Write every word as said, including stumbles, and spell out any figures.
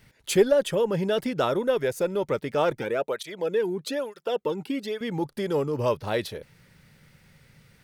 છેલ્લા છ મહિનાથી દારૂના વ્યસનનો પ્રતિકાર કર્યા પછી મને ઊંચે ઉડતા પંખી જેવી મુક્તિનો અનુભવ થાય છે.